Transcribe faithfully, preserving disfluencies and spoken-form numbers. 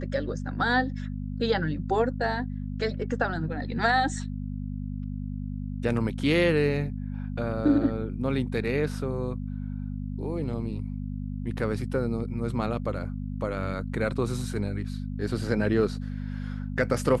de que algo está mal, que ya no le importa, que, que está hablando con alguien más. Ya no me quiere, uh, no le intereso. Uy, no, mi, mi cabecita no, no es mala para, para crear todos esos escenarios, esos escenarios catastróficos.